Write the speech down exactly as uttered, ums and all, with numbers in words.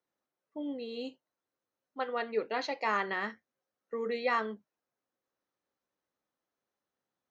พรุ่งนี้มันวันหยุดราชการนะรู้รึยัง